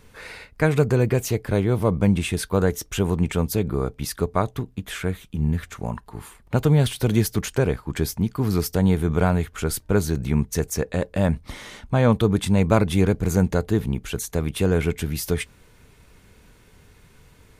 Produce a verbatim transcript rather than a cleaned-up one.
Każda delegacja krajowa będzie się składać z przewodniczącego episkopatu i trzech innych członków. Natomiast czterdziestu czterech uczestników zostanie wybranych przez prezydium C C E E. Mają to być najbardziej reprezentatywni przedstawiciele rzeczywistości